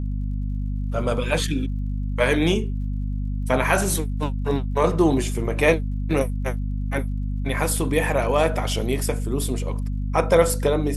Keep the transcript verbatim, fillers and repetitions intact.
فما بقاش ال- فاهمني؟ فانا حاسس إن رونالدو مش في مكان، يعني حاسه بيحرق وقت عشان يكسب فلوس مش اكتر. حتى نفس الكلام